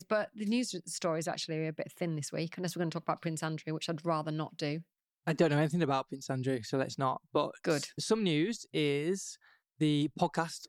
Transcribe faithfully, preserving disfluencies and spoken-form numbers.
But the news stories actually are a bit thin this week, unless we're going to talk about Prince Andrew, which I'd rather not do. I don't know anything about Prince Andrew, so let's not. But good. Some news is the podcast